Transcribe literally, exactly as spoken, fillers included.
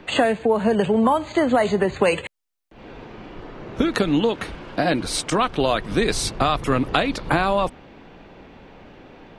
show for her little monsters later this week. Who can look and strut like this after an eight-hour